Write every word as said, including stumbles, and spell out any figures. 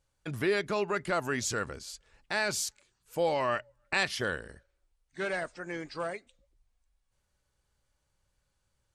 Vehicle Recovery Service. Ask for Asher. Good afternoon, Trey.